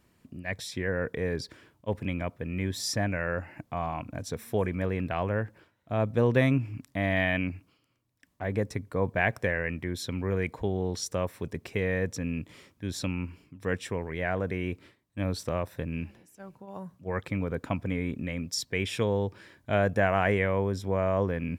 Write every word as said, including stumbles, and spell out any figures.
next year is opening up a new center. Um, that's a forty million dollars uh, building. And I get to go back there and do some really cool stuff with the kids and do some virtual reality, you know, stuff. And so cool. Working with a company named Spatial uh, dot io as well. And